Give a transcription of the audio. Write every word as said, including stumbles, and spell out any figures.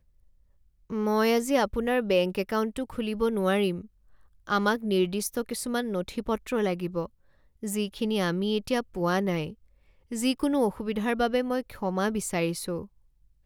মই আজি আপোনাৰ বেংক একাউণ্টটো খুলিব নোৱাৰিম। আমাক নিৰ্দিষ্ট কিছুমান নথিপত্ৰ লাগিব যিখিনি আমি এতিয়া পোৱা নাই। যিকোনো অসুবিধাৰ বাবে মই ক্ষমা বিচাৰিছোঁ।